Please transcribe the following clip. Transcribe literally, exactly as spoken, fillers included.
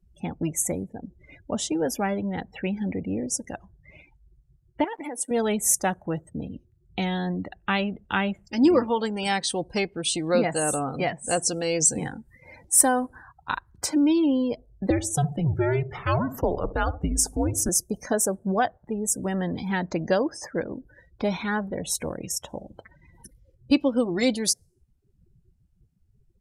Can't we save them? Well, she was writing that three hundred years ago. That has really stuck with me. And I, I and you were holding the actual paper she wrote yes, that on. Yes, that's amazing. Yeah. So, uh, to me, there's something very powerful about these voices because of what these women had to go through to have their stories told. People who read your